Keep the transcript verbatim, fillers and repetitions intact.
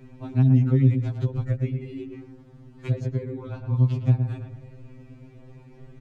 วันนั้นนี่ก็ยังทำตัวปกติดีใครจะไปรู้ล่ะว่าเขาคิดแบบนั้น